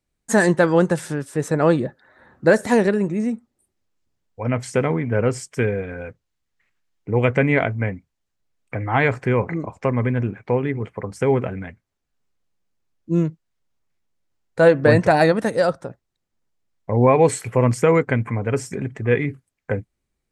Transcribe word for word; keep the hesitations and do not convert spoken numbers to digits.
مثلا انت وانت في في ثانويه درست حاجه غير الانجليزي؟ وانا في ثانوي درست آه، لغة تانية الماني. كان معايا اختيار امم اختار ما بين الايطالي والفرنساوي والالماني. امم طيب انت وانت؟ عجبتك ايه اكتر؟ هو بص، الفرنساوي كان في مدرسة الابتدائي، كان